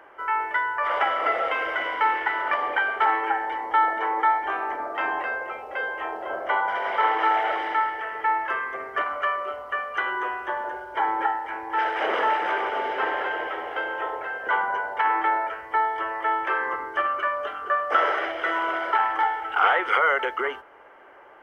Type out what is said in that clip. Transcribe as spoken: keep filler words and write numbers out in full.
I've heard a great